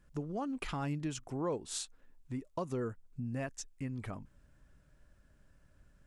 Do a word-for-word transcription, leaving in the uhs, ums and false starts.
The one kind is gross, the other net income.